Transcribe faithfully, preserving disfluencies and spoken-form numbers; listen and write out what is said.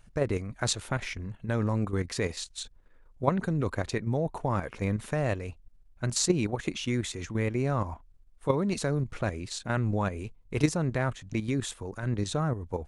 bedding as a fashion no longer exists, one can look at it more quietly and fairly, and see what its uses really are, for in its own place and way it is undoubtedly useful and desirable.